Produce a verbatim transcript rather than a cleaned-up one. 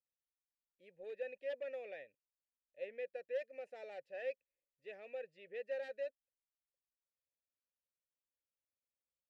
ई भोजन के बनौलनि? एहिमे ततेक मसाला छैक जे हमर जीभे जरा देत।